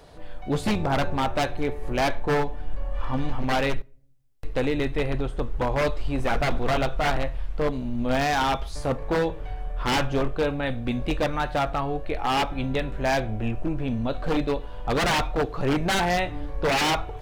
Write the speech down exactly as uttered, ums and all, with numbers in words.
उसी भारत माता के फ्लैग को हम हमारे तले लेते हैं दोस्तों, बहुत ही ज्यादा बुरा लगता है। तो मैं आप सबको हाथ जोड़कर मैं विनती करना चाहता हूं कि आप इंडियन फ्लैग बिल्कुल भी मत खरीदो। अगर आपको खरीदना है तो आप